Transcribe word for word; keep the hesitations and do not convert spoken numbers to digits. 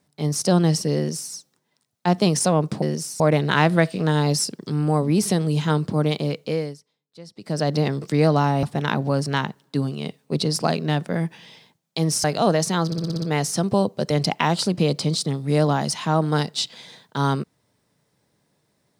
And stillness is, I think, so important. I've recognized more recently how important it is just because I didn't realize and I was not doing it, which is like never. And it's like, oh, that sounds mad simple. But then to actually pay attention and realize how much um,